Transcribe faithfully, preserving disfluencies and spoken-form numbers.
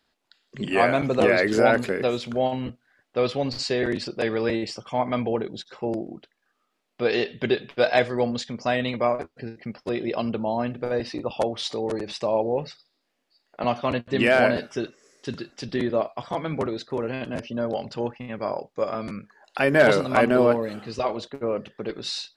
Yeah, I remember there yeah, was exactly. one, there was one there was one series that they released. I can't remember what it was called, but it but it but everyone was complaining about it because it completely undermined basically the whole story of Star Wars. And I kind of didn't yeah. want it to, to to do that. I can't remember what it was called. I don't know if you know what I'm talking about, but um, I know, it wasn't the Mandalorian because that was good, but it was